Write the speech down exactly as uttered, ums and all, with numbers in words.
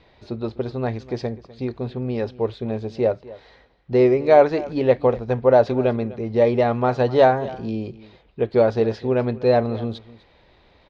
estos dos personajes que se han sido consumidas por su necesidad de vengarse, y la cuarta temporada seguramente ya irá más allá y lo que va a hacer es seguramente darnos un